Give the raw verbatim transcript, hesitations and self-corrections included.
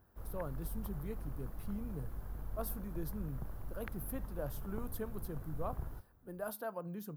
historien, det synes jeg virkelig bliver pinende. Også fordi det er sådan, det er rigtig fedt, det der sløve tempo til at bygge op, men det er også der, hvor den ligesom